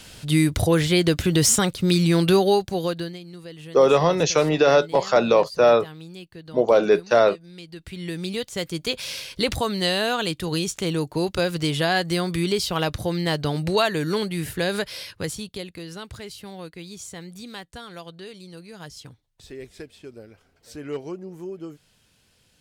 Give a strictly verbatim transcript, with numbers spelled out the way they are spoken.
du projet de plus de cinq millions d'euros pour redonner une nouvelle jeunesse. داده ها نشان می‌دهد ما خلاق‌تر، مولدتر. Mais depuis le milieu de cet été, les promeneurs, les touristes, les locaux peuvent déjà déambuler sur la promenade en bois le long du fleuve. Voici quelques impressions recueillies samedi matin lors de l'inauguration. C'est exceptionnel. C'est le renouveau de